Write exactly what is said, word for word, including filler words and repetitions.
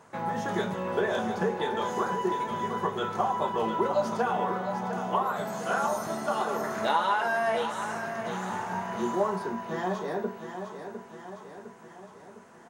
Michigan. Then taking the breathtaking view from the top of the Willis Tower. five thousand dollars. Nice. You won some cash and a cash and a cash and a cash.